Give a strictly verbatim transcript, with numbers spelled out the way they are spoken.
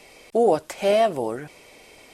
Åthävor.